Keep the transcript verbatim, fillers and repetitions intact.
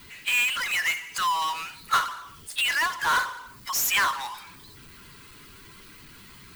E lui mi ha detto, ah, in realtà possiamo.